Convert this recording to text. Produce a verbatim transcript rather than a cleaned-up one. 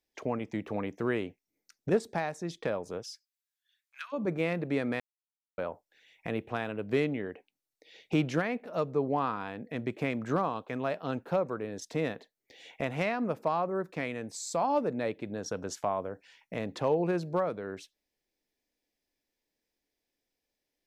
twenty through twenty-three. This passage tells us, Noah began to be a man of oil, and he planted a vineyard. He drank of the wine and became drunk and lay uncovered in his tent. And Ham, the father of Canaan, saw the nakedness of his father and told his brothers,